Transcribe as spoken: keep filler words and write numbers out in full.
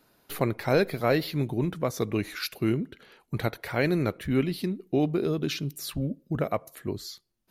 von kalkreichem Grundwasser durchströmt und hat keinen natürlichen oberirdischen Zu- oder Abfluss.